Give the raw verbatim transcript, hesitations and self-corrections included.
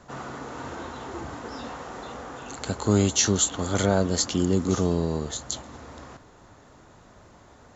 какое чувство радость или грусть